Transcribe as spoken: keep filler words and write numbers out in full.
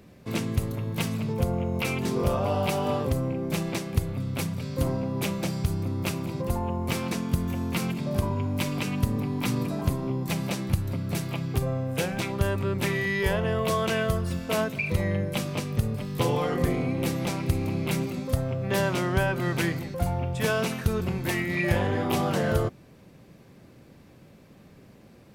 There'll never be anyone else but you for me. Never ever be, just couldn't be anyone else.